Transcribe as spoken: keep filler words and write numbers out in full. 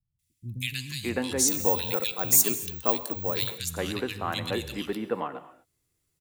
ഇടംകൈയൻ boxer അല്ലെങ്കിൽ south point കൈയുടെ സ്ഥാനങ്ങൾ വിപരീതമാണ്.